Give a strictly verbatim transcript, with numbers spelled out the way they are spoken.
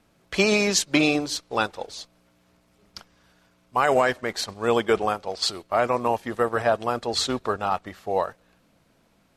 Peas, beans, lentils. My wife makes some really good lentil soup. I don't know if you've ever had lentil soup or not before.